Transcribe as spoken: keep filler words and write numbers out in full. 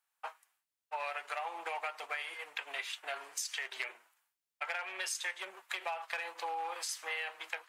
और ग्राउंड होगा Dubai international stadium. अगर हम स्टेडियम की बात करें तो इसमें अभी तक